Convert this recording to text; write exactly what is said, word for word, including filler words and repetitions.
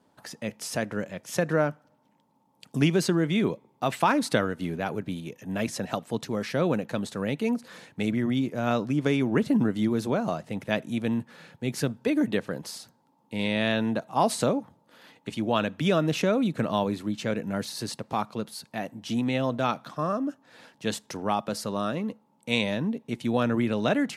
et cetera, et cetera. Leave us a review, a five-star review. That would be nice and helpful to our show when it comes to rankings. Maybe re, uh, leave a written review as well. I think that even makes a bigger difference. And also, if you want to be on the show, you can always reach out at narcissistapocalypse at gmail dot com. Just drop us a line. And if you want to read a letter to